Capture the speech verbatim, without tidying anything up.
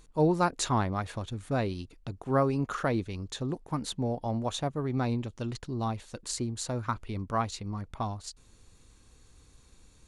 All that time I felt a vague, a growing craving to look once more on whatever remained of the little life that seemed so happy and bright in my past.